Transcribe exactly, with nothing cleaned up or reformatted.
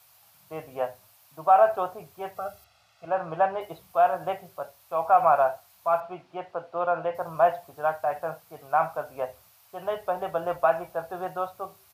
दे दिया। दोबारा चौथी गेंद पर किलर मिलर ने स्क्वायर लेग पर चौका मारा। पांचवी गेंद पर दो रन लेकर मैच गुजरात टाइटंस के नाम कर दिया। चेन्नई पहले बल्लेबाजी करते हुए दोस्तों